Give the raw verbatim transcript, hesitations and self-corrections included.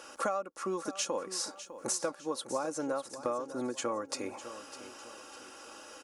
crowd approved the choice, and Stumpy was wise enough to bow to the majority.